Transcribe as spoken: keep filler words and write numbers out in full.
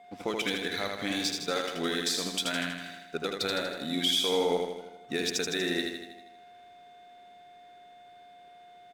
Unfortunately, it happens that way sometimes. The doctor you saw yesterday